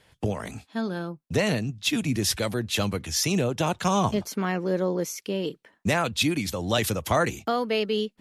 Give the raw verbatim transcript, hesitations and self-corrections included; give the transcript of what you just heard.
Boring. Hello. Then Judy discovered Chumba Casino dot com. It's my little escape. Now Judy's the life of the party. Oh, baby,